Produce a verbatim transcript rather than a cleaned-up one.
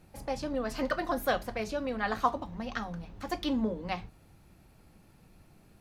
สเปเชียลมิลฉันก็เป็นคนเสิร์ฟสเปเชียลมิลนะแล้วเขาก็บอกไม่เอาไงเขาจะกินหมูไง